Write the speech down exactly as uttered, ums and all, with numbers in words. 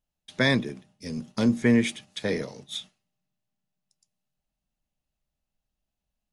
expanded in Unfinished Tales.